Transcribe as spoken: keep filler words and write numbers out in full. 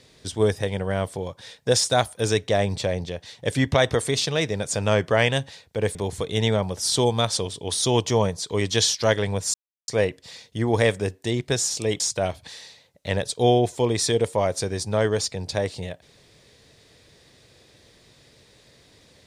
is worth hanging around for. This stuff is a game changer. If you play professionally, then it's a no-brainer, but if for anyone with sore muscles or sore joints, or you're just struggling with sleep, you will have the deepest sleep stuff, and it's all fully certified, so there's no risk in taking it.